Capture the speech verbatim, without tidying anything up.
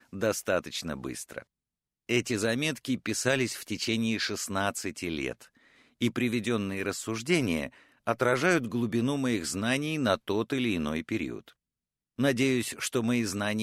достаточно быстро. Эти заметки писались в течение шестнадцати лет, и приведенные рассуждения отражают глубину моих знаний на тот или иной период. Надеюсь, что мои знания